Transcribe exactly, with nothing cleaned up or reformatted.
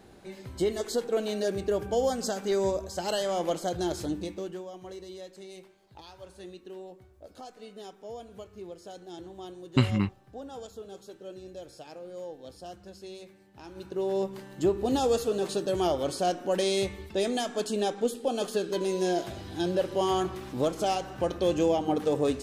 જે નક્ષત્રોની અંદર મિત્રો પવન સાથે સારા એવા વરસાદના સંકેતો જોવા મળી રહ્યા છે। આ વર્ષે મિત્રો અખાત્રીજના પવન પરથી વરસાદના અનુમાન મુજબ પુનઃવસુ નક્ષત્રની અંદર સારો એવો વરસાદ થશે। આમ મિત્રો જો પુનઃવસુ નક્ષત્રમાં વરસાદ પડે તો એમના પછીના પુષ્પ નક્ષત્રની અંદર પણ વરસાદ પડતો જોવા મળતો હોય છે।